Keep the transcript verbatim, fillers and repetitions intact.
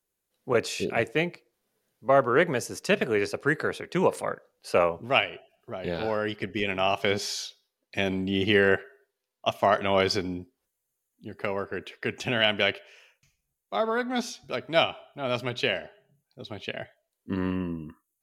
which yeah. I think Barbarigmus is typically just a precursor to a fart. So right, right. Yeah. Or you could be in an office and you hear a fart noise, and your coworker could turn around and be like, Barbarigmus? Be like, no, no, that's my chair. That's my chair. Mm.